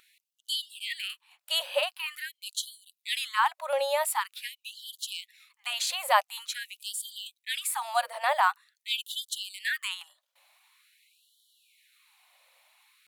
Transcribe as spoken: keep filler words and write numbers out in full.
ते म्हणाले की हे केंद्र बिचूर आणि लाल पूर्णिया सारख्या बिहारच्या देशी जातींच्या विकासाला आणि संवर्धनाला आणखी चालना देईल.